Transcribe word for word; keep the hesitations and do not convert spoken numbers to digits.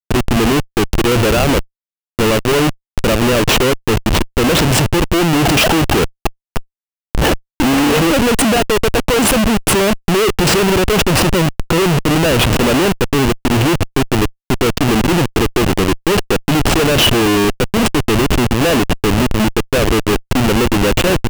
минуты периода рамок головой сравнял четко. Конечно, до сих пор помню эту штуку. И для тебя это такое событие. Ну, ты сегодня говоришь, что все там запоминаешь этот момент, который возбуждает этим ситуативным людям, которые тоже говорят, или все наши сотрудники очень удивлялись, что люди никогда вроде сильно много не общаются,